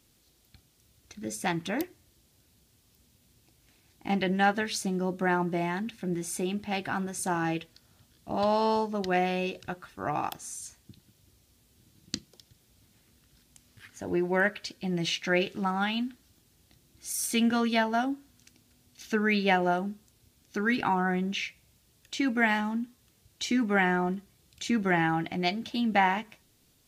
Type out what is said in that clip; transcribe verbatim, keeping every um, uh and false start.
to the center, and another single brown band from the same peg on the side all the way across. So we worked in the straight line, single yellow, three yellow, three orange, two brown, two brown, two brown, and then came back